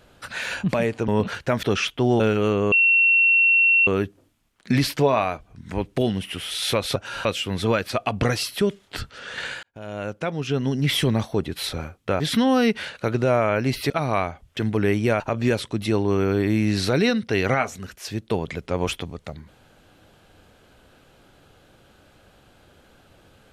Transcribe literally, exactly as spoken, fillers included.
Поэтому там то, что э, листва полностью, со, со, что называется, обрастет, э, там уже ну, не все находится. Да. Весной, когда листья... Ага, тем более я обвязку делаю изолентой разных цветов для того, чтобы там...